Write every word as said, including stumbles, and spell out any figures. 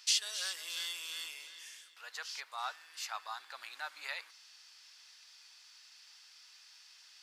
रजब के बाद शाबान का महीना भी है।